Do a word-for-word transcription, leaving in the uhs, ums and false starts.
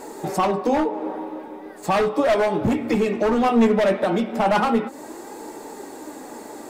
ফালতু ফালতু এবং ভিত্তিহীন অনুমান নির্ভর একটা মিথ্যা ডাহা